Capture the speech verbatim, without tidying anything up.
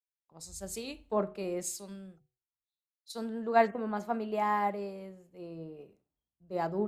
cosas así, porque son, son lugares como más familiares, de, de adultos.